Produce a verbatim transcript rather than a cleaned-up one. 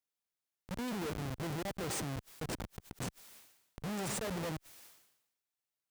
Immediately his leprosy was. Jesus said to them,